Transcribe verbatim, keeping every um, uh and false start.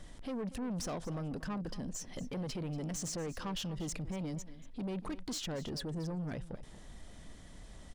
Hayward threw himself among the combatants, and imitating the necessary caution of his companions, he made quick discharges with his own rifle.